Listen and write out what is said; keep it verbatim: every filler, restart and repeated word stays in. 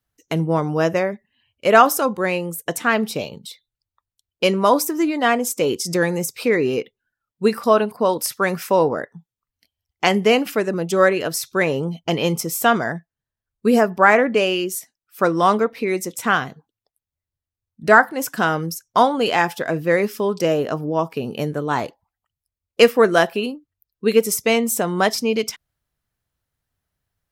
and warm weather, it also brings a time change. In most of the United States during this period, we quote unquote spring forward. And then for the majority of spring and into summer, we have brighter days for longer periods of time. Darkness comes only after a very full day of walking in the light. If we're lucky, we get to spend some much needed time